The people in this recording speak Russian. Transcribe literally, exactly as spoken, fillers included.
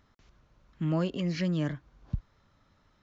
мой инженер